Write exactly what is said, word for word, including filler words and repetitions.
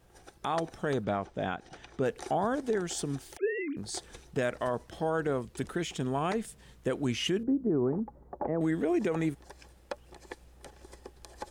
I'll pray about that. But are there some things that are part of the Christian life that we should be doing, and we really don't even